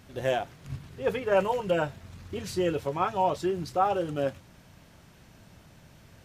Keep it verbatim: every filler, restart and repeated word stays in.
det her. Det er fordi, der er nogen, der ildsjæle for mange år siden startede med